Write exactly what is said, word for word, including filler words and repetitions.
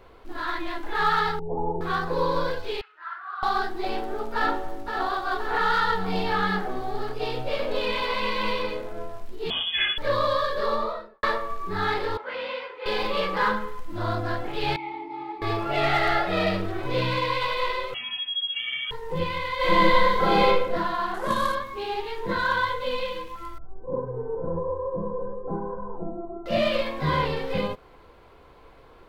Знання брат, могучий, народный в руках, слово правды орудий сильней. Всюду на любых берегах много преданных белых друзей. Белый дорог перед нами, чистая жизнь.